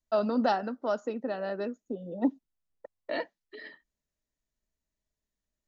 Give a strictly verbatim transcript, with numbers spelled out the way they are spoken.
Não, não dá, não posso entrar na dancinha.